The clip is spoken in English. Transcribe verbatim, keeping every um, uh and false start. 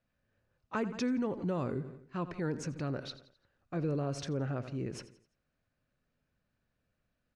I do not know how parents have done it over the last two and a half years.